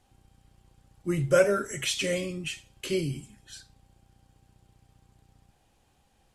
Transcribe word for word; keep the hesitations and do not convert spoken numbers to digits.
We'd better exchange keys.